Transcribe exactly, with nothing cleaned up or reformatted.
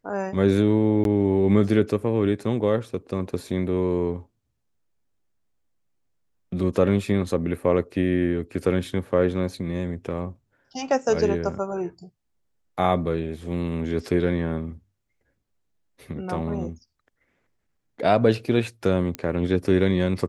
É. Mas o, o meu diretor favorito não gosta tanto assim do, do Tarantino, sabe? Ele fala que o que o Tarantino faz não é cinema e tal. Quem que é seu Aí, diretor é, favorito? Abbas, um diretor iraniano. Não Então, conheço. Abbas Kiarostami, cara, um diretor iraniano, só